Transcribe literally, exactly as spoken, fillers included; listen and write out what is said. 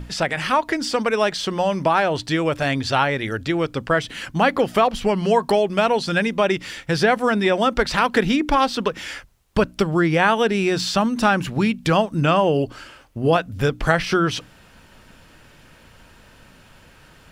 Second, how can somebody like Simone Biles deal with anxiety or deal with depression? Michael Phelps won more gold medals than anybody has ever in the Olympics. How could he possibly? But the reality is sometimes we don't know what the pressures